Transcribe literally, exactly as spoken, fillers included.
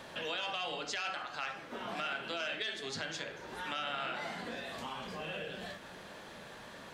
我要把我家打开，那对，愿主成全，那。